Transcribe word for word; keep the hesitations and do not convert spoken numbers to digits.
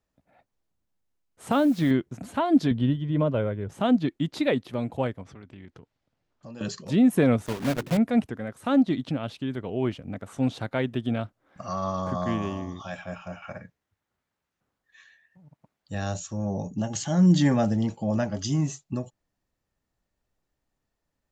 さんじゅう、さんじゅうギリギリまだだけど、さんじゅういちが一番怖いかも、それで言うと。なんでですか？人生のそう、なんか転換期とか、なんかさんじゅういちの足切りとか多いじゃん。なんかその社会的なくくりで言う。はいはいはいはい。いやー、そう。なんかさんじゅうまでにこう、なんか人生の